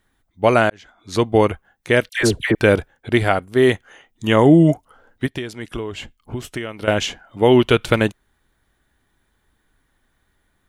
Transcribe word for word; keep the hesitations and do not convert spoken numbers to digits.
Balázs, Zobor, Kertész Péter, Richard V, Nyau, Vitéz Miklós, Huszti András, Vault ötvenegy,